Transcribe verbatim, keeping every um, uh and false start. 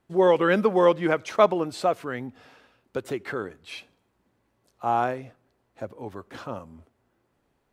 world, or in the world you have trouble and suffering, but take courage. I have overcome